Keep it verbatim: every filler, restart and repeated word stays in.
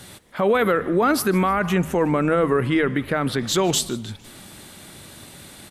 However, once the margin for maneuver here becomes exhausted,